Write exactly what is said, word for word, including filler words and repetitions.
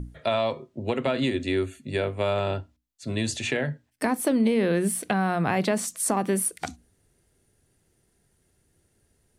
Uh, what about you? Do you have, you have uh, some news to share? Got some news. Um, I just saw this